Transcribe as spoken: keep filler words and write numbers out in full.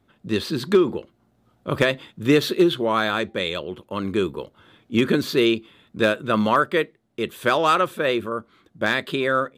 This is Google. Okay, this is why I bailed on Google. You can see the, the market, it fell out of favor back here